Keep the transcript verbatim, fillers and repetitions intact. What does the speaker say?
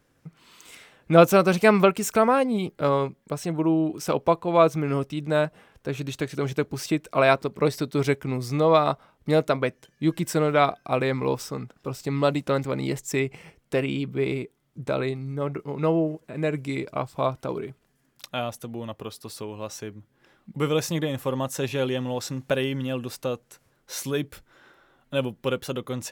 No a co na to říkám, velký zklamání. Uh, vlastně budu se opakovat z minulého týdne, takže když tak si to můžete pustit, ale já to pro jistotu řeknu znova. Měl tam být Yuki Tsunoda a Liam Lawson, prostě mladý talentovaný jezdci, který by dali no, novou energii Alfa Tauri. A já s tebou naprosto souhlasím. Objevily se někde informace, že Liam Lawson prej měl dostat slib, nebo podepsat dokonce